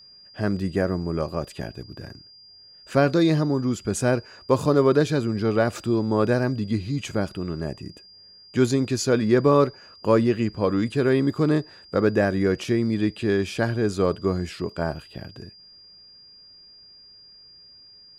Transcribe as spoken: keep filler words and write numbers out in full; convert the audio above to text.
همدیگر رو ملاقات کرده بودن. فردای همون روز پسر با خانواده‌اش از اونجا رفت و مادرم دیگه هیچ وقت اونو ندید، جز این که سال یه بار قایقی پارویی کرایه میکنه و به دریاچه‌ای میره که شهر زادگاهش رو غرق کرده.